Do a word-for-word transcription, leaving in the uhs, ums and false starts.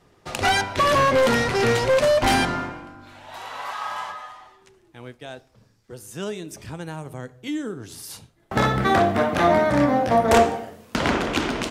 And we've got Brazilians coming out of our ears.